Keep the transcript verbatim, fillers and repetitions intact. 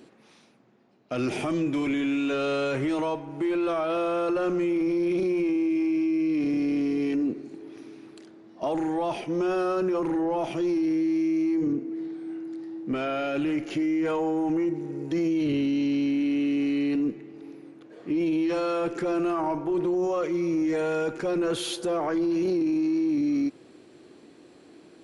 الحمد لله رب العالمين الرحمن الرحيم مالك يوم الدين إياك نعبد وإياك نستعين